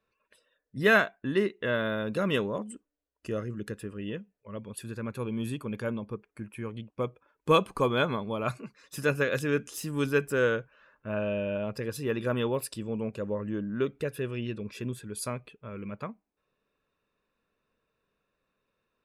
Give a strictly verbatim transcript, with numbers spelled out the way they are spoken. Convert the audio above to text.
Il y a les euh, Grammy Awards qui arrivent le quatre février. Voilà, bon, si vous êtes amateur de musique, on est quand même dans pop culture, geek pop, pop quand même. Hein, voilà. Si vous êtes euh, euh, intéressé, il y a les Grammy Awards qui vont donc avoir lieu le quatre février. Donc chez nous, c'est le cinq euh, le matin.